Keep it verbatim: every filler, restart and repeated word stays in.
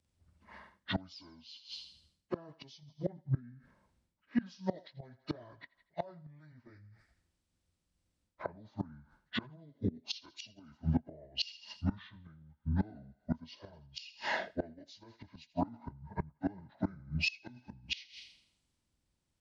Joy says, Dad doesn't want me. He's not my dad. I'm leaving. Panel three. General Hawk steps away from the bars, motioning no with his hands, while what's left of his broken and burnt wings opens.